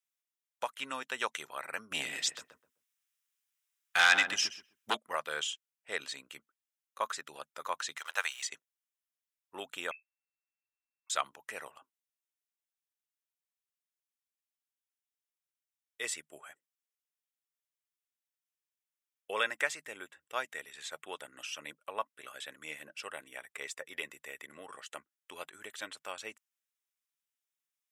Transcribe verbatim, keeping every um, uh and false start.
Pakinoita Jokivarren miehestä. Äänitys Book Brothers, Helsinki, kaksituhattakaksikymmentäviisi. Lukija Sampo Kerola. Esipuhe. Olen käsitellyt taiteellisessa tuotannossani lappilaisen miehen sodan jälkeistä identiteetin murrosta tuhatyhdeksänsataaseitsemänkymmentä